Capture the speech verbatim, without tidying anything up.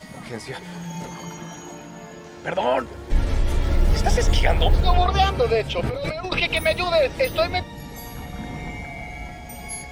Urgencia. Perdón. ¿Estás esquiando? Estoy bordeando, de hecho, pero me urge que me ayudes. Estoy metido.